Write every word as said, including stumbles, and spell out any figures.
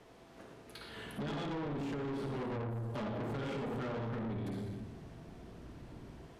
Now I'm going to show you some of our uh, professional feral remedies.